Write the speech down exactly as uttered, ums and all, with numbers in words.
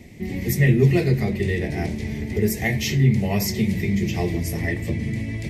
This may look like a calculator app, but it's actually masking things your child wants to hide from you.